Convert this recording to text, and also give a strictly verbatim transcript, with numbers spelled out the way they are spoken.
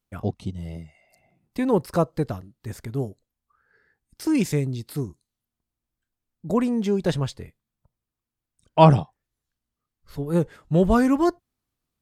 や大きいねっていうのを使ってたんですけど、つい先日ご臨終いたしまして。あら。そうえモバイルバッ